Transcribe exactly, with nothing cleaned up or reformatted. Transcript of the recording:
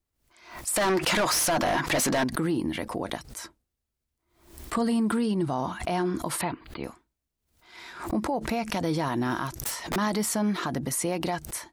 Sen krossade president Greene rekordet. Pauline Greene var en komma femtio. Hon påpekade gärna att Madison hade besegrat